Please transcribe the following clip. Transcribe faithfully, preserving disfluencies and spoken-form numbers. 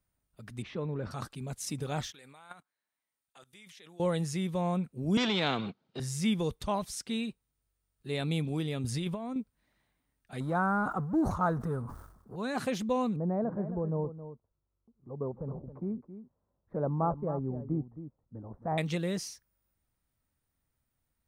הקדישון הוא לכך כמעט סדרה שלמה. אביו של וורן זיוון, וויליאם זיבוטובסקי, לימים וויליאם זיוון, היה הבוכהלטר, רואה החשבון, מנהל החשבונות, לא באופן חוקי, של המאפיה היהודית בלוס אנג'לס.